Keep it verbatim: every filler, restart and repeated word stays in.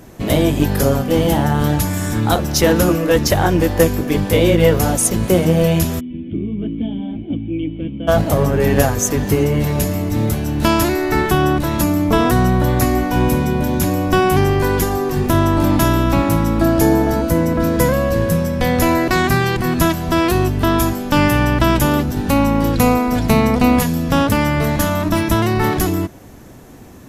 मैं ही खो गया, अब चलूंगा चांद तक भी तेरे वास्ते। तू बता अपनी पता और रास्ते।